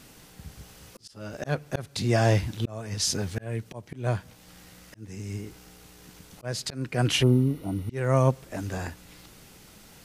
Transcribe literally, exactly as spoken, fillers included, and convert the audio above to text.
Uh, F D I law is uh, very popular in the Western country and Europe and the